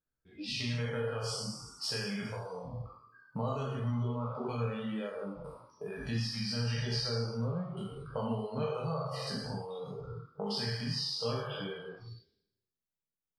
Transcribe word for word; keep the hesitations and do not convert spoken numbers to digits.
İşini ve bekasını sevgili falan olmak. Madem ki uygulamak bu kadar iyi bir yardım, e, biz bizden önceki eserlerde bunlar yoktu. Ama onlar daha aktifti konularda. Oysa ki biz daha kötü